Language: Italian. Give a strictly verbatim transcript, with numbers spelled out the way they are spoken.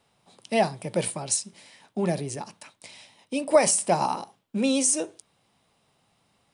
e anche per farsi una risata. In questa mise